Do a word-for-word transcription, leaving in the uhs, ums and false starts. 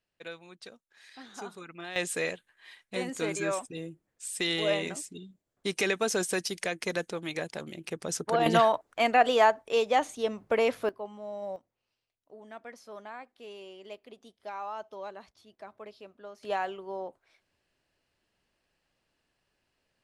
pero mucho su Ajá. forma de ser. ¿En Entonces, serio? sí, sí, Bueno. sí. ¿Y qué le pasó a esta chica que era tu amiga también? ¿Qué pasó con ella? Bueno, en realidad ella siempre fue como una persona que le criticaba a todas las chicas, por ejemplo, si algo